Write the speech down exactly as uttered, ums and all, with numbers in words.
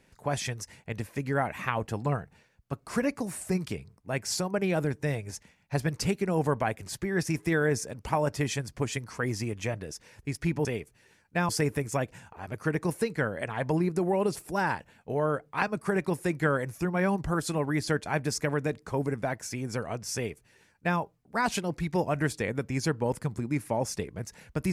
questions and to figure out how to learn. But critical thinking, like so many other things, has been taken over by conspiracy theorists and politicians pushing crazy agendas. These people now say things like, I'm a critical thinker and I believe the world is flat, or I'm a critical thinker and through my own personal research, I've discovered that COVID vaccines are unsafe. Now, rational people understand that these are both completely false statements, but these